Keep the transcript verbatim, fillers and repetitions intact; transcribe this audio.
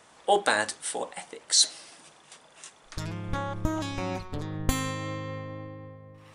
or bad for ethics.